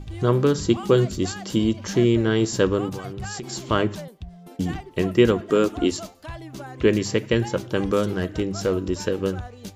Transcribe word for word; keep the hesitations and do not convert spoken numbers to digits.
Number sequence is T three nine seven one six five E and date of birth is twenty-second September nineteen seventy-seven.